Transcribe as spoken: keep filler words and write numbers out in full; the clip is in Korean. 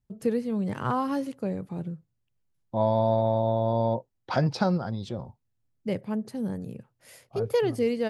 들으시면 그냥 아 하실 거예요, 바로. 어, 반찬 아니죠? 네, 반찬 아니에요. 힌트를 반찬. 드리자면